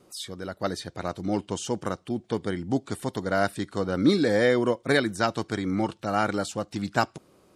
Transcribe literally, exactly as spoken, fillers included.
della quale si è parlato molto soprattutto per il book fotografico da mille euro realizzato per immortalare la sua attività